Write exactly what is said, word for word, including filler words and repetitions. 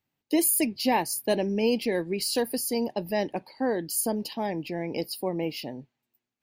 This suggests that a major resurfacing event occurred sometime during its formation.